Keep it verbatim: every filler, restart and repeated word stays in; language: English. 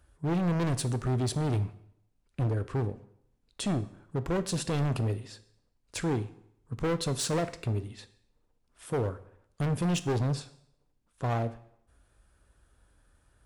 Reading the minutes of the previous meeting and their approval. two. Reports of standing committees. three. Reports of select committees. four. Unfinished business. five.